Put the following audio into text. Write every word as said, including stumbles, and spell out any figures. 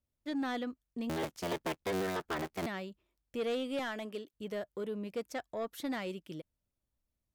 എന്നിരുന്നാലും, നിങ്ങൾ ചില പെട്ടെന്നുള്ള പണത്തിനായി തിരയുകയാണെങ്കിൽ ഇത് ഒരു മികച്ച ഓപ്ഷനായിരിക്കില്ല.